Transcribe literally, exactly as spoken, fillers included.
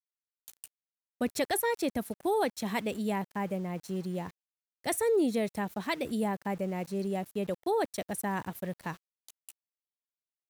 Wacce ƙasa ce ta fi kowacce haɗa iyaka da Najeriya? Ƙasar Nijar ta fi haɗa iyaka da Najeriya fiye da kowace ƙasa a Afirka.